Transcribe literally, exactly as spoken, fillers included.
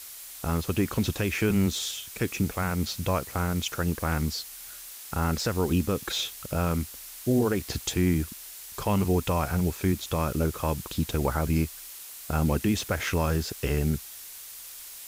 Um, so I do consultations, coaching plans, diet plans, training plans, and several ebooks, um, all related to carnivore diet, animal foods diet, low carb, keto, what have you. Um, I do specialize in